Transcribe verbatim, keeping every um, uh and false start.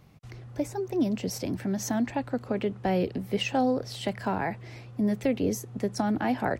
Play something interesting from a soundtrack recorded by Vishal Shekhar in the thirties that's on iHeart.